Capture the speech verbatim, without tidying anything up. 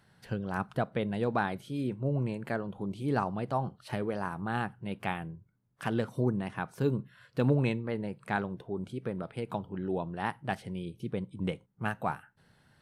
เชิงลับจะเป็นนโยบายที่มุ่งเน้นการลงทุนที่เราไม่ต้องใช้เวลามากในการคัดเลือกหุ้นนะครับซึ่งจะมุ่งเน้นไปในการลงทุนที่เป็นประเภทกองทุนรวมและดัชนีที่เป็นอินเด็กซ์มากกว่า